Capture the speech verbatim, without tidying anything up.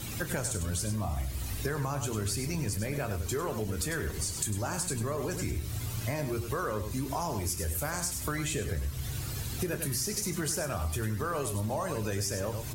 their customers in mind. Their modular seating is made out of durable materials to last and grow with you. And with Burrow, you always get fast, free shipping. Get up to sixty percent off during Burrow's Memorial Day sale